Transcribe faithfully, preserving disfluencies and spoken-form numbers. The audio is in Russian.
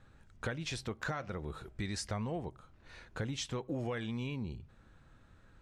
количество кадровых перестановок, количество увольнений